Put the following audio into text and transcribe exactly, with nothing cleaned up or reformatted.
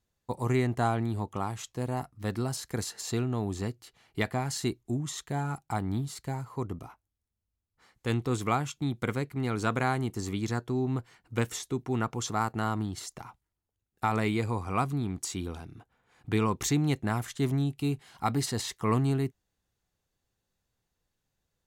orientálního kláštera vedla skrz silnou zeď jakási úzká a nízká chodba. Tento zvláštní prvek měl zabránit zvířatům ve vstupu na posvátná místa. Ale jeho hlavním cílem bylo přimět návštěvníky, aby se sklonili